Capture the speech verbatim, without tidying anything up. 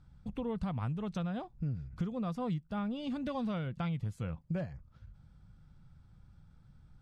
고속도로를 다 만들었잖아요. 음. 그러고 나서 이 땅이 현대건설 땅이 됐어요. 네.